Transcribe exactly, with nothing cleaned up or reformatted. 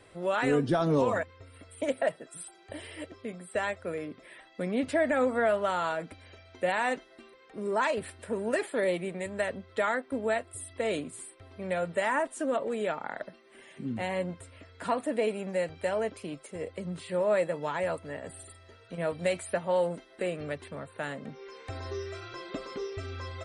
wild jungle. Forest. Yes, exactly. When you turn over a log, that life proliferating in that dark, wet space, you know, that's what we are. Mm. And cultivating the ability to enjoy the wildness, you know, makes the whole thing much more fun.